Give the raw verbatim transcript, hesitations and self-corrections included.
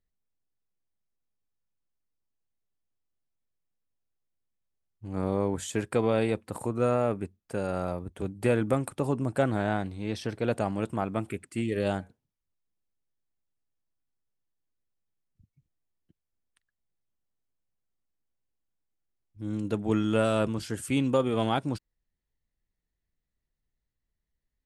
اه، والشركة بقى هي بتاخدها بت... بتوديها للبنك وتاخد مكانها، يعني هي الشركة لها تعاملات مع البنك كتير يعني. مم، ده والمشرفين بقى بيبقى معاك